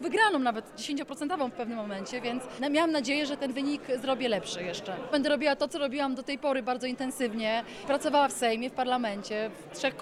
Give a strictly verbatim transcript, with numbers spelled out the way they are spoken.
wygraną nawet dziesięcioprocentową w pewnym momencie, więc miałam nadzieję, że ten wynik zrobię lepszy jeszcze. Będę robiła to, co robiłam do tej pory bardzo intensywnie. Pracowała w Sejmie, w parlamencie, w trzech